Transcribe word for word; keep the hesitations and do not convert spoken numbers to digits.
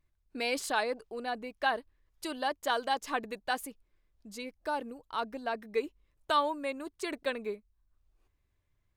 ਮੈਂ ਸ਼ਾਇਦ ਉਨ੍ਹਾਂ ਦੇ ਘਰ ਚੁੱਲ੍ਹਾ ਚੱਲਦਾ ਛੱਡ ਦਿੱਤਾ ਸੀ। ਜੇ ਘਰ ਨੂੰ ਅੱਗ ਲੱਗ ਗਈ ਤਾਂ ਉਹ ਮੈਨੂੰ ਝਿੜਕਣਗੇ।